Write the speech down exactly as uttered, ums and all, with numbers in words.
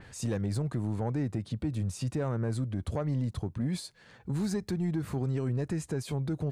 Si la maison que vous vendez est équipée d'une citerne à mazout de trois mille litres au plus, vous êtes tenu de fournir une attestation de